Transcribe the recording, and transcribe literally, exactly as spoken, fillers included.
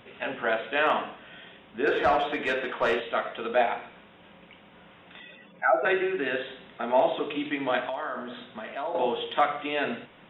and press down. This helps to get the clay stuck to the bath. As I do this, I'm also keeping my arms, my elbows tucked in